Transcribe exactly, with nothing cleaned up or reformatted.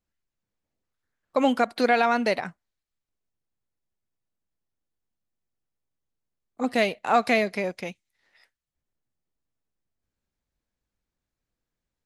Como un captura la bandera. Ok, ok, ok, ok.